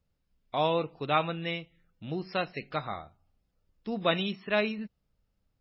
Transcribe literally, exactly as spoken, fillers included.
और खुदावंद ने मूसा से कहा, तू बनी इस्राएल